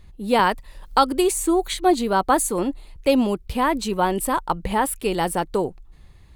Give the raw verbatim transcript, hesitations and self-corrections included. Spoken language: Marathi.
यात अगदी सूक्ष्म जीवापासून ते मोठ्या जीवांचा अभ्यास केला जातो.